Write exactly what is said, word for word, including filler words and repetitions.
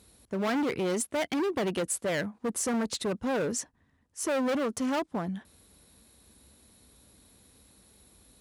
The wonder is that anybody gets there with so much to oppose, so little to help one.